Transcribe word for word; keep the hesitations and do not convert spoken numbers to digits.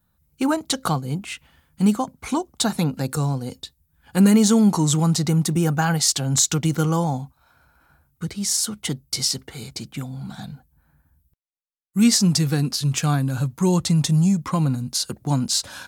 He went to college, and he got plucked, I think they call it. And then his uncles wanted him to be a barrister and study the law. But he's such a dissipated young man. Recent events in China have brought into new prominence at once